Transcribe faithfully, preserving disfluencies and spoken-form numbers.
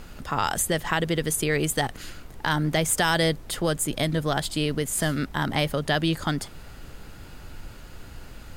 past. They've had a bit of a series that um, they started towards the end of last year with some um, A F L W content.